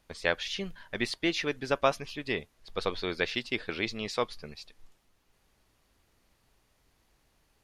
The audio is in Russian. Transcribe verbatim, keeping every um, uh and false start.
общин обеспечивает безопасность людей, способствует защите их жизни и собственности.